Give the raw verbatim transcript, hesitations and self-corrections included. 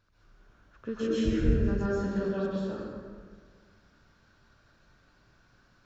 включи фильм двенадцать возрастов